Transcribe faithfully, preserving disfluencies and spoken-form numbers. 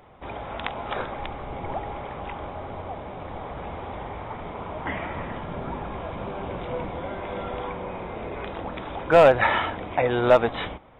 Good. I love it.